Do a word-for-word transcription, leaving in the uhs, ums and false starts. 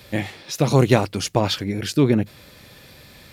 ε, στα χωριά τους Πάσχα και Χριστούγεννα.